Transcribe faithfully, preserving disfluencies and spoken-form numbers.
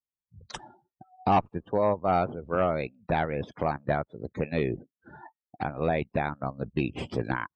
After twelve hours of rowing, Darius climbed out of the canoe and laid down on the beach to nap.